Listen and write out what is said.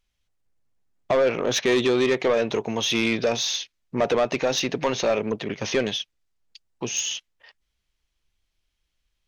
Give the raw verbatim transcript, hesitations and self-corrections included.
A ver, es que yo diría que va dentro, como si das matemáticas y te pones a dar multiplicaciones. Pues